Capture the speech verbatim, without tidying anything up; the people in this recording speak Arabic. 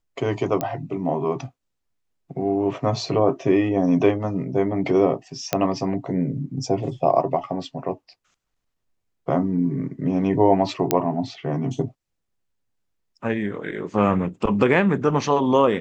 كده كده بحب الموضوع ده. وفي نفس الوقت ايه يعني دايما دايما كده في السنة مثلا ممكن نسافر بتاع أربع خمس مرات. فاهم؟ يعني جوه مصر وبره مصر يعني كده. ايوه ايوه فاهمك. طب ده جامد ده ما شاء الله.